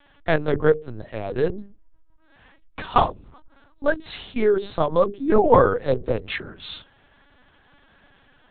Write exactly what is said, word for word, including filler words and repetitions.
And the Gryphon added, "Come, let's hear some of your adventures."